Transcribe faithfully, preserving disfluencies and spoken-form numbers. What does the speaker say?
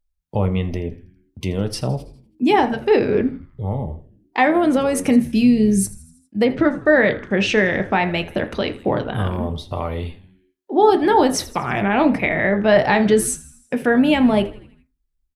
Oh, I mean the dinner itself? Yeah, the food. Oh. Everyone's always confused. They prefer it for sure if I make their plate for them. Oh, I'm sorry. Well, no, it's fine. I don't care. But I'm just, for me, I'm like,